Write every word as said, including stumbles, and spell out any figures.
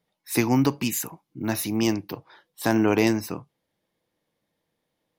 Segundo piso, Nacimiento, San Lorenzo.